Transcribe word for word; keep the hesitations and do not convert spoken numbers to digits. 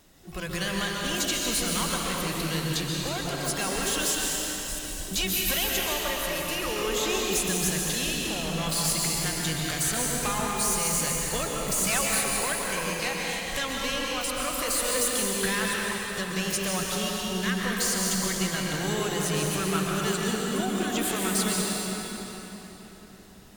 O programa institucional da Prefeitura de Porto dos Gaúchos, de frente com o prefeito. E hoje estamos aqui com o nosso secretário de Educação, Paulo César Or- Celso Ortega, também com as professoras que, no caso, também estão aqui na condição de coordenadoras e formadoras do Núcleo de Formação Educacional.